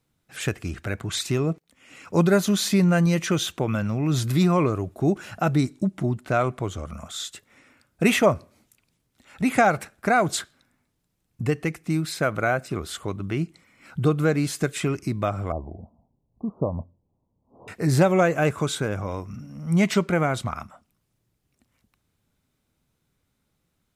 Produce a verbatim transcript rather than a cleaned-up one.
Všetkých prepustil, odrazu si na niečo spomenul, zdvihol ruku, aby upútal pozornosť. Rišo! Richard! Krauc! Detektív sa vrátil z chodby, do dverí strčil iba hlavu. Tu som. Zavolaj aj Joseho. Niečo pre vás mám.